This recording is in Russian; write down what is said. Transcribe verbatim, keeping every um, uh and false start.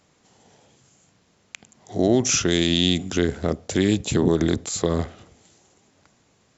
лучшие игры от третьего лица